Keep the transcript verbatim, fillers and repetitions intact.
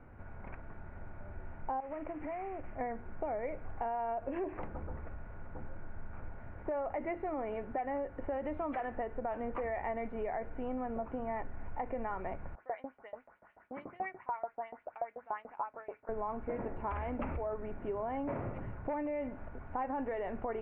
Uh, when comparing, or sorry, uh, so additionally, bene so additional benefits about nuclear energy are seen when looking at economics. For instance, nuclear power plants are designed to operate for long periods of time before refueling. five hundred forty